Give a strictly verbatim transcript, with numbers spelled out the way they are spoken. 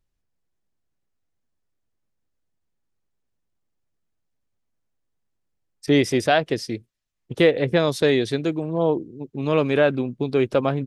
Sí, sí, sabes que sí. Es que, es que no sé, yo siento que uno, uno lo mira desde un punto de vista más